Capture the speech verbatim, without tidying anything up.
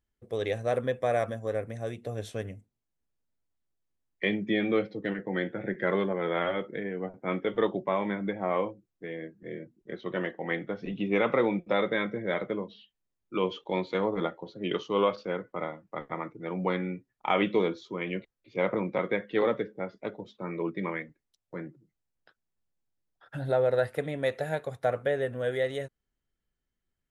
podrías darme para mejorar mis hábitos de sueño? Entiendo esto que me comentas, Ricardo, la verdad, eh, bastante preocupado me has dejado de, de eso que me comentas. Y quisiera preguntarte antes de darte los, los consejos de las cosas que yo suelo hacer para, para mantener un buen hábito del sueño. Quisiera preguntarte a qué hora te estás acostando últimamente. Cuéntame. La verdad es que mi meta es acostarme de nueve a diez